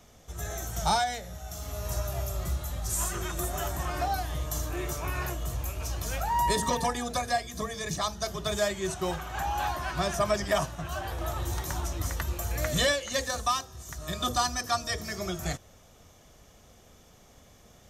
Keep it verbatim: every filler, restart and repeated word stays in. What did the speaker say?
I इसको थोड़ी उतर जाएगी, थोड़ी देर शाम तक उतर जाएगी इसको, मैं समझ गया। ये ये जज्बात हिंदुस्तान में कम देखने को मिलते हैं।